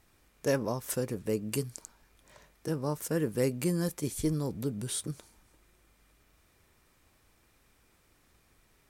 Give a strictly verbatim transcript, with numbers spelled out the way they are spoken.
Det var for veggen. Det var for veggen at ikke nådde bussen.